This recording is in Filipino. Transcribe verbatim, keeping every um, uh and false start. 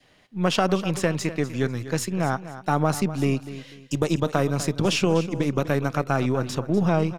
Masyadong insensitive yun eh. Kasi nga, tama si Blake, iba-iba tayo ng sitwasyon, iba-iba tayo ng katayuan sa buhay.